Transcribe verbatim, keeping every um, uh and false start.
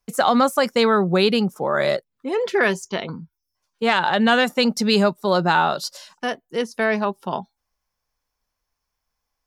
It's almost like they were waiting for it. Interesting. Yeah, another thing to be hopeful about. That is very hopeful.